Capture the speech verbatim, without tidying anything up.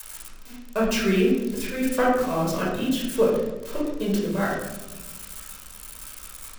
A tree, three front claws on each foot, hooked into the bark.